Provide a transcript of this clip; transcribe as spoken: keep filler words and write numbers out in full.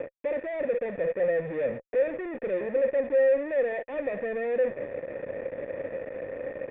tratar de contestar bien. Es increíble cantidad de dinero a la